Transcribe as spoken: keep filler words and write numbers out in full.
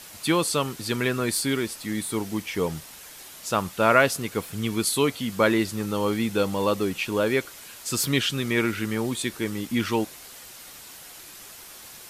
тесом, земляной сыростью и сургучом. Сам Тарасников, невысокий, болезненного вида молодой человек, со смешными рыжими усиками и желтыми